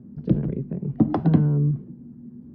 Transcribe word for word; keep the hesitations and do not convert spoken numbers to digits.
did everything. Um,